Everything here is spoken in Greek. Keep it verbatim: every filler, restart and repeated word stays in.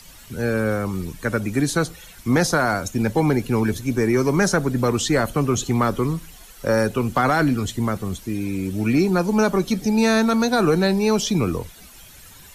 ε, κατά την κρίση σας, μέσα στην επόμενη κοινοβουλευτική περίοδο, μέσα από την παρουσία αυτών των σχημάτων, ε, των παράλληλων σχημάτων στη Βουλή, να δούμε να προκύπτει μια, ένα μεγάλο, ένα ενιαίο σύνολο.